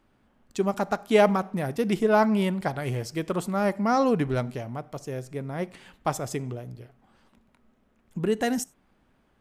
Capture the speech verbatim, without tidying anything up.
Cuma kata kiamatnya aja dihilangin karena I H S G terus naik. Malu dibilang kiamat pas I H S G naik pas asing belanja. Berita ini